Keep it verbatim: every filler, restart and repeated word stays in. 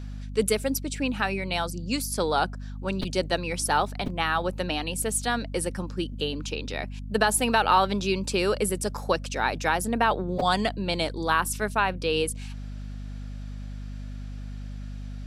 The difference between how your nails used to look when you did them yourself and now with the Mani system is a complete game changer. The best thing about Olive and June too is it's a quick dry. Dries in about one minute, lasts for five days.